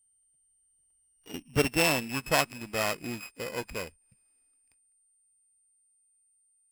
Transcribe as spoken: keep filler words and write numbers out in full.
But again, you're talking about is uh, okay.